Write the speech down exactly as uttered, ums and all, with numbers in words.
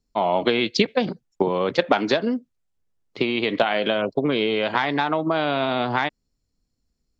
Ở cái chip ấy của chất bán dẫn thì hiện tại là công nghệ hai nano mà hai